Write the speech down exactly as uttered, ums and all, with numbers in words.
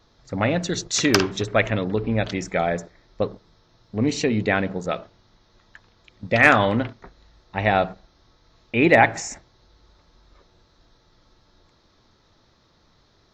So my answer is two, just by kind of looking at these guys. But let me show you down equals up. Down, I have eight x